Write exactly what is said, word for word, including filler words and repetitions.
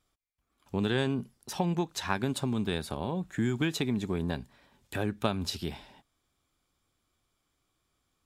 오늘은 성북 작은 천문대에서 교육을 책임지고 있는 별밤지기